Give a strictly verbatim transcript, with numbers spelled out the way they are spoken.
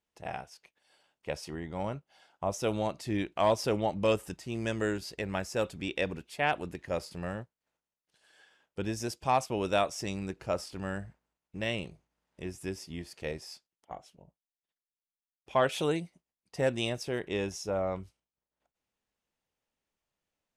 task. Okay, I see where you're going. I also want to I also want both the team members and myself to be able to chat with the customer. But is this possible without seeing the customer name? Is this use case possible? Partially, Ted, the answer is um,